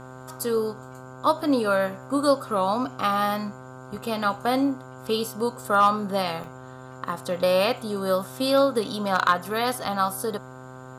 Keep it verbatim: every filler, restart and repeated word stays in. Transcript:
to open your Google Chrome and you can open Facebook from there. After that, you will fill the email address and also the